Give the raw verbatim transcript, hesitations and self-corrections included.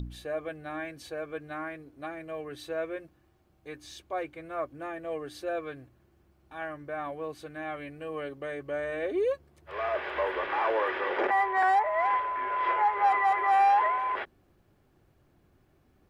seven nine seven nine nine over seven. It's spiking up. nine over seven. Ironbound, Wilson Avenue, Newark, baby. Last about an hour ago.